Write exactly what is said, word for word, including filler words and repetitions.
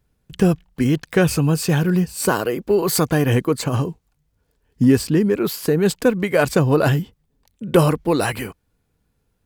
त पेटका समस्याहरूले साह्रै पो सताइरहेको छ हौ। यसले मेरो सेमेस्टर बिगार्छ होला है। डर पो लाग्यो।